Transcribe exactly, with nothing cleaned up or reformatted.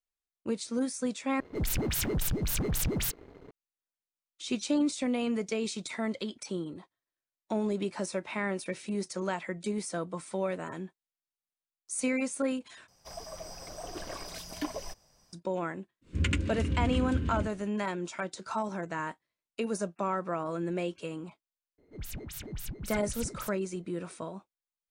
which loosely trans- She changed her name the day she turned eighteen, only because her parents refused to let her do so before then. Seriously, was born, but if anyone other than them tried to call her that, it was a bar brawl in the making. Des was crazy beautiful.